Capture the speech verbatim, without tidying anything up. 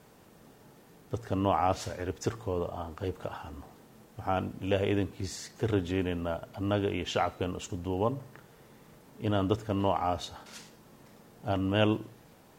dadka noocaasa ciribtirkooda aan qayb ka ahaano waxaan ilaahay idankiis ka rajaynaynaa annaga iyo shacabkeena isku duuban inaan dadka noocaasa aan meel